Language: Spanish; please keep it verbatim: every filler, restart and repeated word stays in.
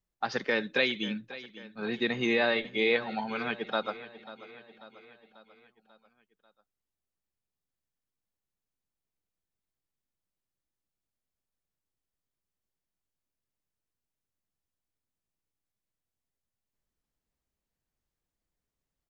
acerca del trading. No sé si tienes idea de qué es o más o menos de qué trata.